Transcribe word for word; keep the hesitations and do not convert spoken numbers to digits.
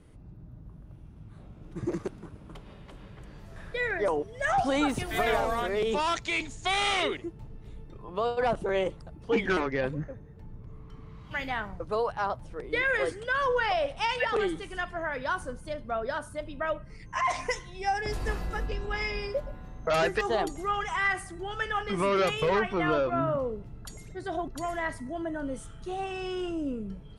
There is Yo, no please vote on three. Fucking food! Vote out three. Please go again. Right now. Vote out three. There is like, no way! And y'all are sticking up for her. Y'all some simps, bro. Y'all simpy, bro. Yo, there's no fucking way. Bro, There's a whole grown-ass woman on this vote game right now, them. bro. There's a whole grown-ass woman on this game.